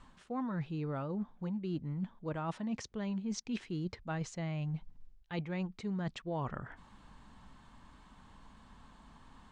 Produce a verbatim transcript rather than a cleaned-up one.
Former hero, when beaten, would often explain his defeat by saying, "I drank too much water."